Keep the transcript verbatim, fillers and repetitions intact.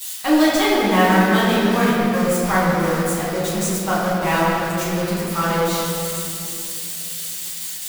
I will attend the matter on Monday morning for this part of the rooms at which Missus Butler bowed and withdrew into the cottage.